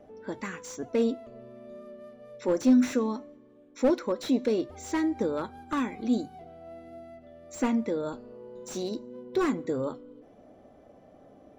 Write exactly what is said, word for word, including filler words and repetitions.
和大慈悲。佛经说，佛陀具备三德二力。三德即断德。